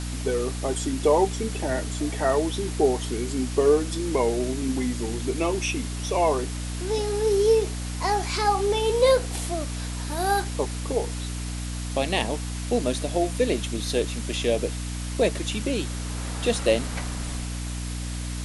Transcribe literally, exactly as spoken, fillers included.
There, I've seen dogs and cats and cows and horses and birds and moles and weasels, but no sheep. Sorry. Will you uh, help me look for her? Of course. By now, almost the whole village was searching for Sherbet. Where could she be? Just then,